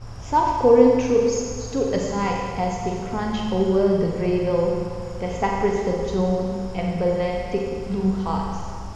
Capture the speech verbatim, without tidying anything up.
South Korean troops stood aside as they crunched over the gravel that separates the zone and Baltic Blue Hearts.